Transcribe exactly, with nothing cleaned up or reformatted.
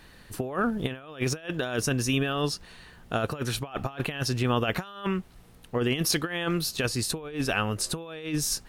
before, you know, like I said, uh, send us emails, uh, collectorspot podcast at gmail dot com, or the Instagrams, Jesse's Toys, Alan's Toys,